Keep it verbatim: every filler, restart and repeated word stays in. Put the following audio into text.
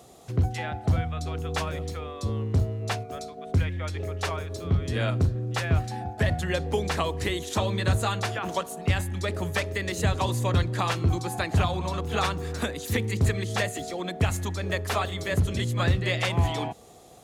Ja, yeah, zwölfer sollte reichen, denn du bist lächerlich und scheiße, yeah, yeah. Battle-Rap Bunker, okay, ich schau mir das an ja. Und rotz den ersten Wacko weg, den ich herausfordern kann. Du bist ein Clown ohne Plan, ich fick dich ziemlich lässig. Ohne Gasthook in der Quali wärst du nicht mal in der Envy. Und